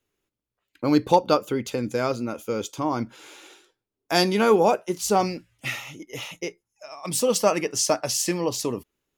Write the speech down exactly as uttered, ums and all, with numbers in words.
when we popped up through ten thousand that first time. And you know what? It's um, it, I'm sort of starting to get the, a similar sort of